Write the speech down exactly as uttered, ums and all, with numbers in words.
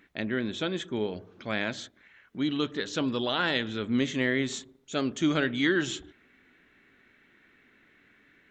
And during the Sunday school class, we looked at some of the lives of missionaries some two hundred years